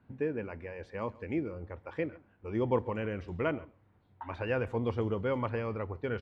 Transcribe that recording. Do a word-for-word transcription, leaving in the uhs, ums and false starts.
de la que se ha obtenido en Cartagena. Lo digo por poner en su plano. Más allá de fondos europeos, más allá de otras cuestiones.